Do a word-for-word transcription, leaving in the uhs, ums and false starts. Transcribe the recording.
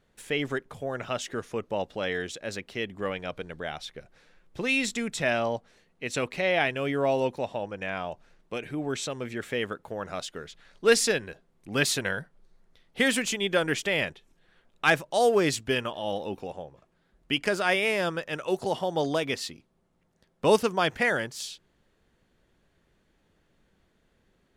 favorite Cornhusker football players as a kid growing up in Nebraska. Please do tell. It's okay. I know you're all Oklahoma now, but who were some of your favorite Cornhuskers? Listen, listener, here's what you need to understand. I've always been all Oklahoma because I am an Oklahoma legacy. Both of my parents